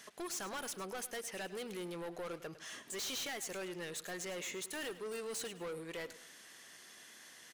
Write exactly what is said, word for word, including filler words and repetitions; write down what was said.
Самара смогла стать родным для него городом. Защищать родину и ускользающую историю было его судьбой, уверяет